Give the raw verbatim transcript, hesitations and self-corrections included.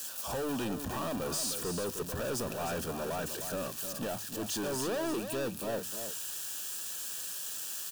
holding promise for both the present life and the life to come. Yeah, which is a really good book.